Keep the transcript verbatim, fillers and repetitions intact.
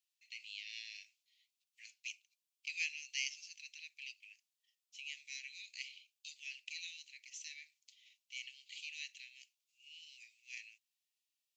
tenía Brad Pitt. Y bueno, de eso se trata la película. Sin embargo, eh, igual que la otra que Seven, tiene un giro de trama muy bueno.